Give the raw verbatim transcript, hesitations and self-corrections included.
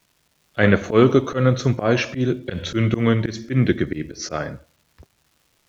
Eine Folge können zum Beispiel Entzündungen des Bindegewebes sein.